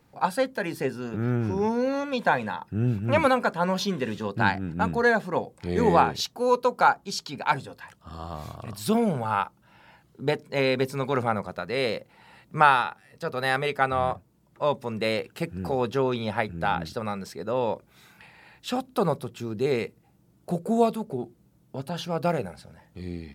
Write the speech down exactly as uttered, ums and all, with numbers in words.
焦ったりせず、うん、ふーんみたいな、うんうん、でもなんか楽しんでる状態、うんうん、あこれはフロー、要は思考とか意識がある状態。あゾーンは 別,、えー、別のゴルファーの方で、まあちょっとねアメリカのオープンで結構上位に入った人なんですけど、うん、ショットの途中でここはどこ、私は誰なんですよね、え